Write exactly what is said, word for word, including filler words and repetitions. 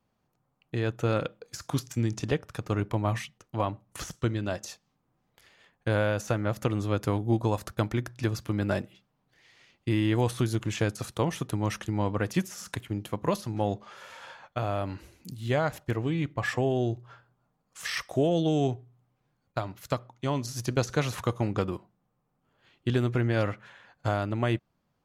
И это искусственный интеллект, который поможет вам вспоминать. Сами авторы называют его Google автокомплект для воспоминаний. И его суть заключается в том, что ты можешь к нему обратиться с каким-нибудь вопросом, мол, э, я впервые пошел в школу, там, в так... и он за тебя скажет, в каком году. Или, например, э, на моей